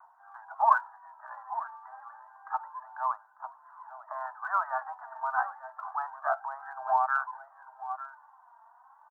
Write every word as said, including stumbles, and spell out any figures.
there's a voice, there's a voice daily coming and going, coming and going. And really, I think it's when I quench that blazing water